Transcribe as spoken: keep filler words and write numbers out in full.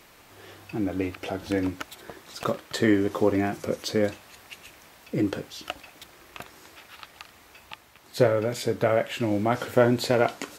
and the lead plugs in. It's got two recording outputs here, inputs. So that's a directional microphone setup.